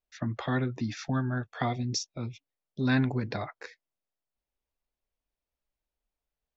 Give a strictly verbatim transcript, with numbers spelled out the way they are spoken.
from part of the former province of Languedoc.